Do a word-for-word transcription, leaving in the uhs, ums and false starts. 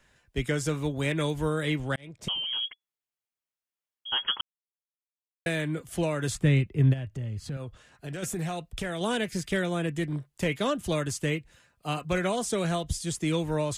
because of a win over a ranked team and Florida State in that day. So it doesn't help Carolina because Carolina didn't take on Florida State, uh, but it also helps just the overall